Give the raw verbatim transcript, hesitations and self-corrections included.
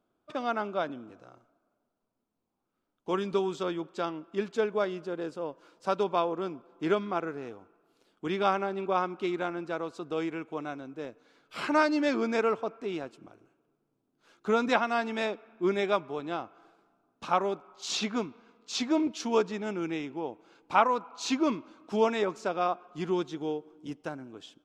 평안한 거 아닙니다. 고린도후서 육 장 일 절과 이 절에서 사도 바울은 이런 말을 해요. 우리가 하나님과 함께 일하는 자로서 너희를 권하는데 하나님의 은혜를 헛되이 하지 말라. 그런데 하나님의 은혜가 뭐냐? 바로 지금 지금 주어지는 은혜이고 바로 지금 구원의 역사가 이루어지고 있다는 것입니다.